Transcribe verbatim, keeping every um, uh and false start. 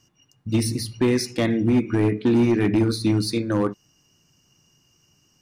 This space can be greatly reduced using Node.